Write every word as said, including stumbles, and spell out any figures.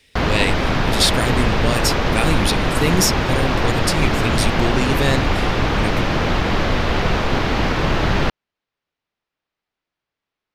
way of describing what values are, things that are important to you, things you believe in. You know,